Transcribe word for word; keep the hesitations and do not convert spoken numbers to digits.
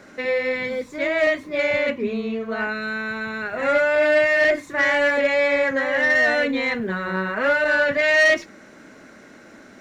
Песни пила, ой, сварила немного.